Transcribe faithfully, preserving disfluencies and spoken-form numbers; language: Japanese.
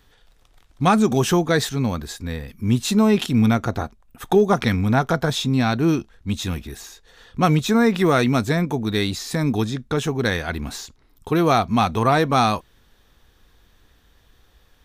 まずご紹介するのはですね、道の駅宗像、福岡県宗像市にある道の駅です。まあ道の駅は今全国でせんごじゅっかしょぐらいあります。これはまあドライバー